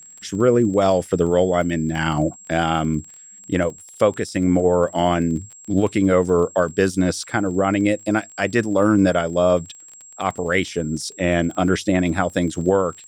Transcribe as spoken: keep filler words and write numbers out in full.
really well for the role I'm in now. Um, you know, focusing more on looking over our business, kind of running it. And I, I did learn that I loved operations and understanding how things work.